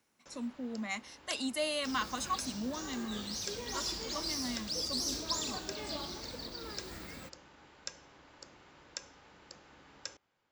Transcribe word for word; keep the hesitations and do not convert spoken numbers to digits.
ชมพูไหมแต่อีเจมอ่ะเขาชอบสีม่วงไงมึงต้องยังไงอ่ะชมพูม่วงเหรอ